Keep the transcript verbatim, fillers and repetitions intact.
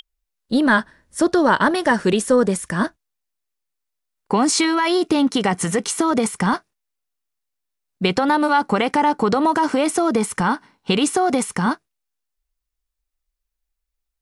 今、外は雨が降りそうですか？今週はいい天気が続きそうですか？ベトナムはこれから子供が増えそうですか？減りそうですか？